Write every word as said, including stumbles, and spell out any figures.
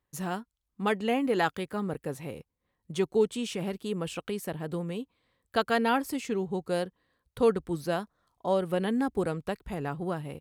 ژھا Midland علاقے کا مرکز ہے جو کوچی شہر کی مشرقی سرحدوں میں ککاناڑ سے شروع ہو کر تھوڈپوزا اور ونناپورم تک پھیلا ہوا ہے۔